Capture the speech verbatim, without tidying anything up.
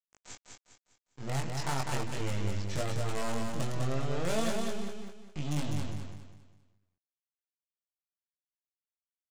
Next topic is drum roll.